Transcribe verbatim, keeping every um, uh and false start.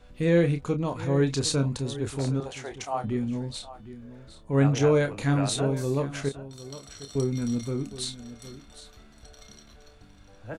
Here he could not hurry dissenters before military tribunals, or enjoy at council the luxury of swoon in the boots.